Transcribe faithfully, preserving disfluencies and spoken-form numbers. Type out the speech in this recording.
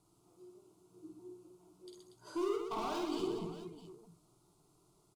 Who are you?